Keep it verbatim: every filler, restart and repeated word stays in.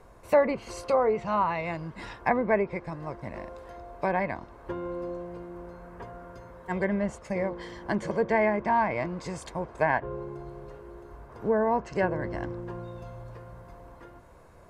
thirty stories high and everybody could come look at it, but I don't. I'm gonna miss Cleo until the day I die and just hope that we're all together again.